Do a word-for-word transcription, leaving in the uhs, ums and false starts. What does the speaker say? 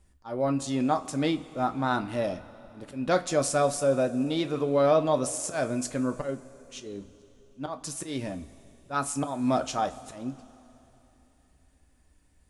I want you not to meet that man here, and to conduct yourself so that neither the world nor the servants can reproach you. Not to see him. That's not much, I think.